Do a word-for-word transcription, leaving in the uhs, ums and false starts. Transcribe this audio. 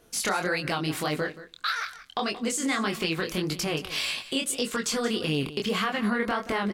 strawberry gummy flavor. Oh my, this is now my favorite thing to take. It's a fertility aid. If you haven't heard about them,